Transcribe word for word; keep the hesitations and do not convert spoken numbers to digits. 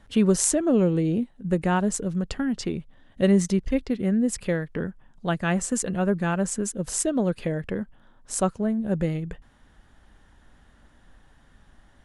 She was similarly the goddess of maternity, and is depicted in this character, like Isis and other goddesses of similar character, suckling a babe.